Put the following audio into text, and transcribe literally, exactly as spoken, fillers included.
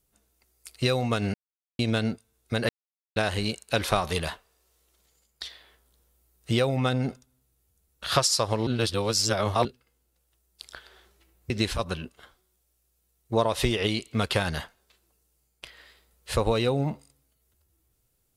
يوما عظيما من أيام الله الفاضلة، يوما خصه الله ووزعه بذي فضل ورفيع مكانه، فهو يوم